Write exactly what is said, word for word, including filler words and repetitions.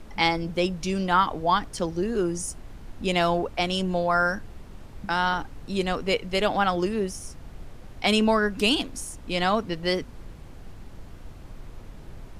and they do not want to lose, you know, any more, uh, you know, they, they don't want to lose any more games, you know, the, the